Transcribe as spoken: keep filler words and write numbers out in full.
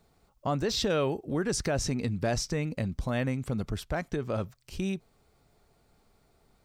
On this show, we're discussing investing and planning from the perspective of key